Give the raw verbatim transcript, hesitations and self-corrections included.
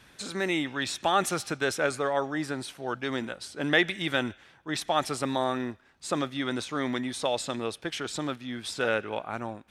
as many responses to this as there are reasons for doing this, and maybe even responses among some of you in this room when you saw some of those pictures. Some of you said, well, I don't